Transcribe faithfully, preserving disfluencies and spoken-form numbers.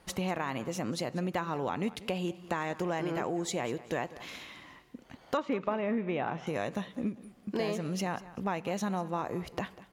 herää niitä semmoisia, että no mitä haluaa nyt kehittää ja tulee mm. niitä uusia juttuja. Että tosi paljon hyviä asioita. Niin. Semmoisia vaikea sanoa vaan yhtä.